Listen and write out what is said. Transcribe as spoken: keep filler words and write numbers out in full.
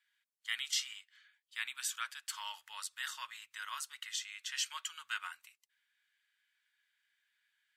یعنی چی؟ یعنی به صورت تاق باز بخوابید، دراز بکشید، چشماتون رو ببندید.